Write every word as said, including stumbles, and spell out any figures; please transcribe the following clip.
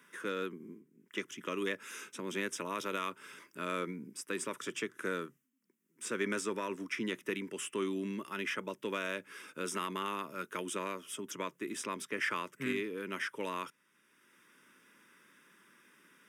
Těch příkladů je samozřejmě celá řada. Stanislav Křeček se vymezoval vůči některým postojům Anny Šabatové. Známá kauza jsou třeba ty islámské šátky hmm. na školách.